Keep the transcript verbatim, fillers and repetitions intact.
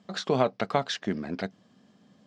kaksituhattakaksikymmentä